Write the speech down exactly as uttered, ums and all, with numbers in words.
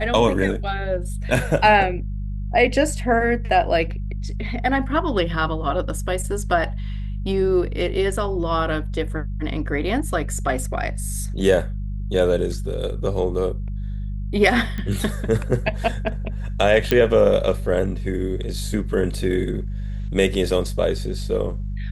I don't Oh, think really? it was. Um, I just heard that like, and I probably have a lot of the spices, but you, it is a lot of different ingredients, like spice wise. Yeah. Yeah, that is the the hold up. Yeah. I actually have a, a friend who is super into making his own spices, so